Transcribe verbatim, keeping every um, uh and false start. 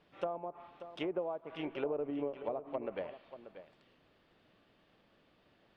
තාමත් ඡේදවාචකකින් කෙලවර වීම වළක්වන්න බෑ.